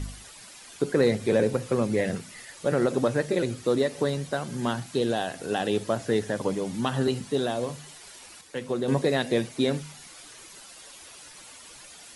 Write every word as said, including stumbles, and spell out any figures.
¿Tú crees que la arepa es colombiana? Bueno, lo que pasa es que la historia cuenta más que la, la arepa se desarrolló más de este lado. Recordemos que en aquel tiempo